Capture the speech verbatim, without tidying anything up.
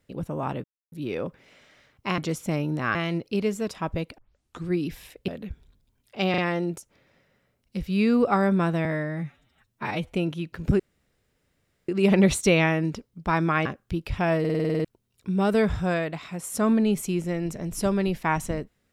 with a lot of you, and just saying that. And it is the topic grief. And if you are a mother, I think you completely understand by my, because motherhood has so many seasons and so many facets